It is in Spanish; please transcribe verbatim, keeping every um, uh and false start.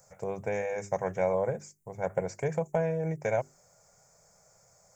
datos de desarrolladores. O sea, pero es que eso fue literal.